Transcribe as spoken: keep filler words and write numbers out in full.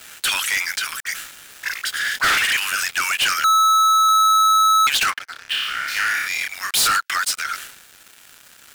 talking and talking, and not many people really know each other. Eavesdropping on each other, hearing the more absurd parts of their